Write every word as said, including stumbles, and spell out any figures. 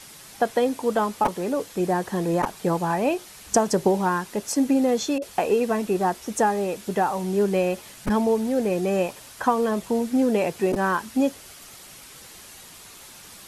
တသိန်းကိုတောင်ပေါက်တယ်လို့ဒေတာခန်တွေကပြောပါတယ်။ကြောက်ကြပိုးဟာကချင်ပြည်နယ်ရှိအေးပိုင်းဒေတာဖြစ်ကြတဲ့ဘူတာအောင်မြို့နယ်၊ငမိုမြို့နယ်နဲ့ခေါင်လန်ဖူးမြို့နယ်အတွင်းကမြစ်